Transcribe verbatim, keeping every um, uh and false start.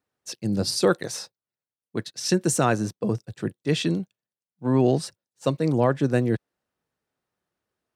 in the circus, which synthesizes both a tradition, rules, something larger than your